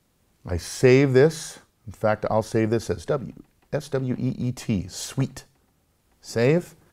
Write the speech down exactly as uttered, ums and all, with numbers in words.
I save this. In fact, I'll save this as W, S W E E T, sweet. Save.